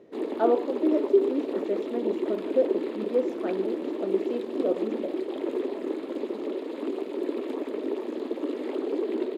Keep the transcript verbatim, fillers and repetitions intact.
Our comprehensive risk assessment has concurred with previous findings on the safety of these